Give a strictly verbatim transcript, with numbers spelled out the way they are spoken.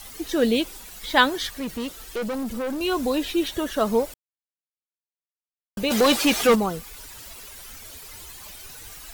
আঞ্চলিক, সাংস্কৃতিক এবং ধর্মীয় বৈশিষ্ট্য সহ বৈচিত্র্যময়।